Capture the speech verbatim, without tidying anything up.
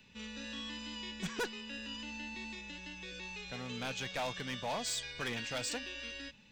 Kind of a magic alchemy boss. Pretty interesting.